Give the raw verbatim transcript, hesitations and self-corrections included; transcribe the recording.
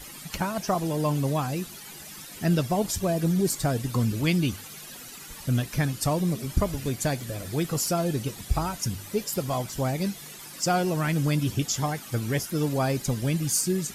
car trouble along the way, and the Volkswagen was towed to Goondiwindi. The mechanic told him it would probably take about a week or so to get the parts and fix the Volkswagen, so Lorraine and Wendy hitchhiked the rest of the way to Wendy Sue's